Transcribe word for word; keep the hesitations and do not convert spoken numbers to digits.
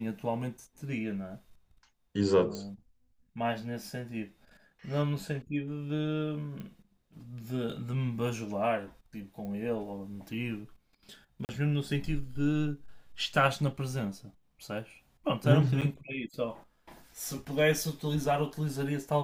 atualmente teria, não é? Exato. Uh, mais nesse sentido. Não no sentido de, de, de me bajular tipo, com ele ou motivo, mas mesmo no sentido de estar na presença, percebes? Pronto, era um bocadinho por aí só. Se pudesse utilizar, utilizaria-se tal